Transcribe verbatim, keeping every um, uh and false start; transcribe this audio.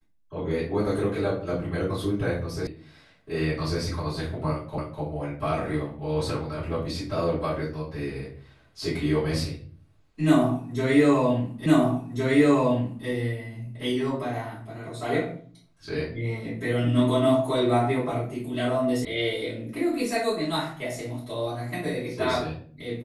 Ok, bueno, creo que la, la primera consulta es, no sé, eh, no sé si conoces como, como, como el barrio o si alguna vez lo has visitado, el barrio en donde se crió Messi. No, yo he ido, no, yo he ido, eh, he ido para, para Rosario, Sí, eh, pero no conozco el barrio particular donde se... eh, creo que es algo que no es que hacemos toda la gente de que sí, está sí. eh,